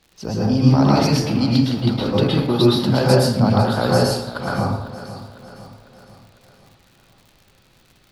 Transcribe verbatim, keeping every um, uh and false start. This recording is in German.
Sein ehemaliges Gebiet liegt heute größtenteils im Landkreis K.